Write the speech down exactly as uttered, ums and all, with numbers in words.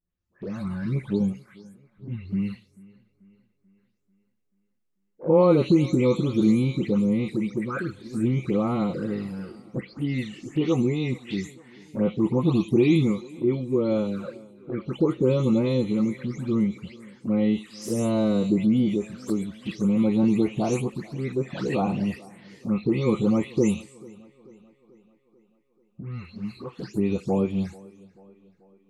Ah, muito bom. Uhum. Olha, tem tem outros drink também, tem tem vários drink lá, eh, é que geralmente, eh, por conta do treino, eu, ah, eu tô cortando, né, geralmente muito drink, mas, ah, bebida, essas coisas do tipo, né, mas no aniversário eu vou ter que deixar levar, né, não tem outra, mas tem. Uhum, com certeza pode, né.